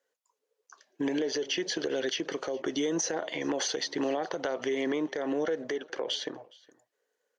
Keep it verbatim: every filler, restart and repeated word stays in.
Nell'esercizio della reciproca obbedienza è mossa e stimolata da veemente amore del prossimo.